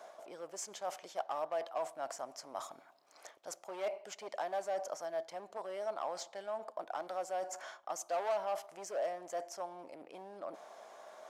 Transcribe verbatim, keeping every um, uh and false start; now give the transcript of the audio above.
auf ihre wissenschaftliche Arbeit aufmerksam zu machen. Das Projekt besteht einerseits aus einer temporären Ausstellung und andererseits aus dauerhaft visuellen Setzungen im Innen- und